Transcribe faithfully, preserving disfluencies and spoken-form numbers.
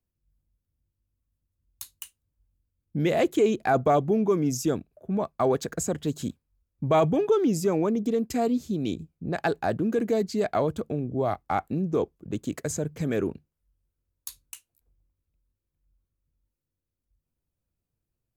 Me ake yi a Babungo Museum kuma a wace ƙasar take? Babungo Museum wani gidan tarihi ne na al'adun gargajiya a wata unguwa a Ndop da ke ƙasar Cameroon.